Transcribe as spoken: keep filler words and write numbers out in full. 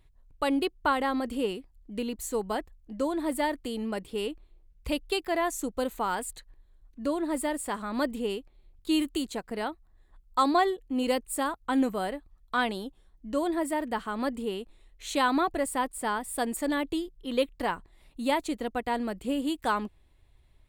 पंडीप्पाडामध्ये दिलीपसोबत दोन हजार तीन मध्ये थेक्केकरा सुपरफास्ट, दोन हजार सहा मध्ये कीर्तीचक्र, अमलनीरदचा अनवर आणि दोन हजार दहा मध्ये श्यामाप्रसादचा सनसनाटी इलेक्ट्रा या चित्रपटांमध्येही काम.